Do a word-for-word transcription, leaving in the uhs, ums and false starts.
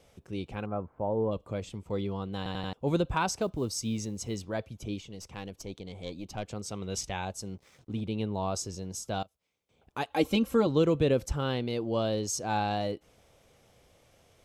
kind of have a follow-up question for you on that. Over the past couple of seasons, his reputation has kind of taken a hit. You touch on some of the stats and leading in losses and stuff. I, I think for a little bit of time it was uh,